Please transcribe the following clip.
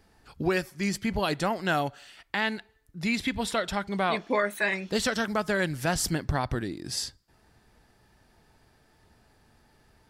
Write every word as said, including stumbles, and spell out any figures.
with these people I don't know. And these people start talking about... You poor thing. They start talking about their investment properties.